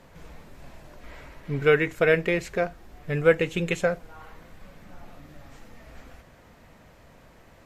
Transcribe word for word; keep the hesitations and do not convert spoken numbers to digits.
Embroidered front है इसका handwork touching के साथ।